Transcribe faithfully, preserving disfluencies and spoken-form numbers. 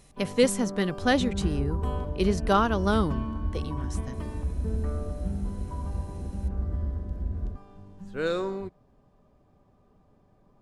If this has been a pleasure to you, it is God alone that you must thank. Through